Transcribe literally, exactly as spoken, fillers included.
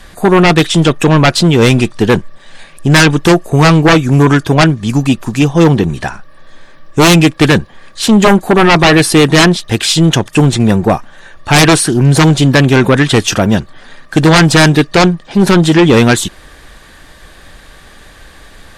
코로나 백신 접종을 마친 여행객들은 이날부터 공항과 육로를 통한 미국 입국이 허용됩니다. 여행객들은 신종 코로나 바이러스에 대한 백신 접종 증명과 바이러스 음성 진단 결과를 제출하면 그동안 제한됐던 행선지를 여행할 수 있습니다.